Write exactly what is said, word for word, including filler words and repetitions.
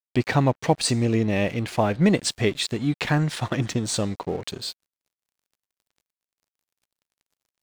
become a property millionaire in five minutes pitch that you can find in some quarters.